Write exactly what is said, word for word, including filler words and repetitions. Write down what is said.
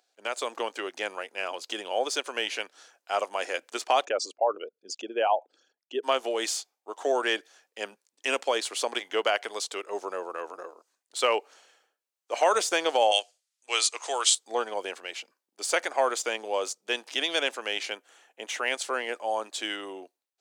And that's what I'm going through again right now, is getting all this information out of my head. This podcast is part of it, is get it out, get my voice recorded, and in a place where somebody can go back and listen to it over and over and over and over. So the hardest thing of all was, of course, learning all the information. The second hardest thing was then getting that information and transferring it on to